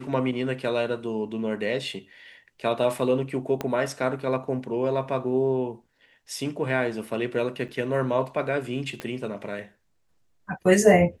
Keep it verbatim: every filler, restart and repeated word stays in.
com uma menina que ela era do, do Nordeste, que ela tava falando que o coco mais caro que ela comprou, ela pagou cinco reais. Eu falei pra ela que aqui é normal tu pagar vinte, trinta na praia. Ah, pois é.